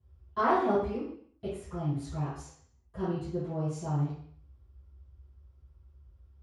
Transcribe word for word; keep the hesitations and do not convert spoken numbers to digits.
"I'll help you!" exclaimed Scraps, coming to the boy's side.